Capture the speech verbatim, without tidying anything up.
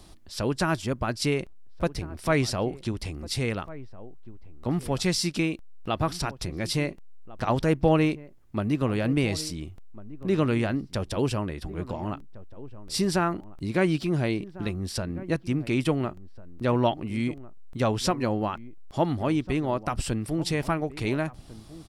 手揸住一把遮，不停揮手叫停車啦。咁貨車司機立刻剎停嘅車，搞低玻璃，問呢個女人咩事。呢個女人就走上嚟同佢講啦：先生，而家已經係凌晨一點幾鐘啦，又落雨，又濕又滑，可唔可以俾我搭順風車返屋企呢？